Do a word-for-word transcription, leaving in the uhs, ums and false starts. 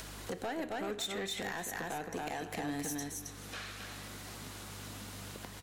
The boy approached her to ask about the alchemist.